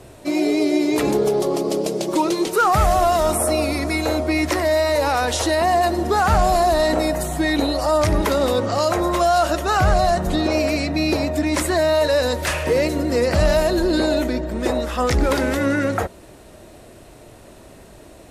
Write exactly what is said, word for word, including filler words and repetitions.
كنت قاسي من البداية عشان بعاند في القدر، الله بعتلي ميت رسالة إن قلبك من حجر.